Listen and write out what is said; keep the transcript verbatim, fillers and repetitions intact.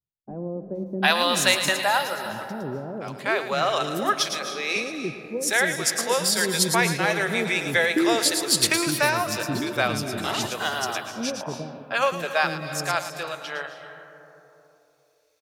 I will say ten thousand. Okay, well, unfortunately, Sari was closer, despite neither of you being very close. It was two thousand. two thousand is an extra small. I hope that that Scott Dillinger